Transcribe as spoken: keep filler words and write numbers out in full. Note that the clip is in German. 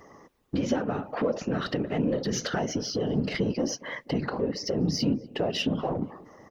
Dieser war kurz nach dem Ende des Dreißigjährigen Krieges der größte im süddeutschen Raum.